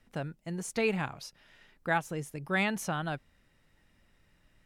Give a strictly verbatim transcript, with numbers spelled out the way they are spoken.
them in the State House. Grassley's the grandson of